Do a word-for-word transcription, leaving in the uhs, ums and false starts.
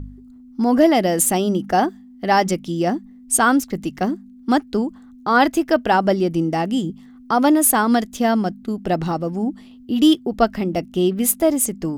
ಮೊಘಲರ ಸೈನಿಕ, ರಾಜಕೀಯ, ಸಾಂಸ್ಕೃತಿಕ ಮತ್ತು ಆರ್ಥಿಕ ಪ್ರಾಬಲ್ಯದಿಂದಾಗಿ ಅವನ ಸಾಮರ್ಥ್ಯ ಮತ್ತು ಪ್ರಭಾವವು ಇಡೀ ಉಪಖಂಡಕ್ಕೆ ವಿಸ್ತರಿಸಿತು.